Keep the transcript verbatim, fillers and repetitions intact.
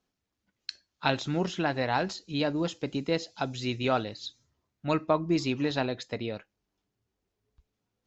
Als murs laterals hi ha dues petites absidioles, molt poc visibles a l'exterior.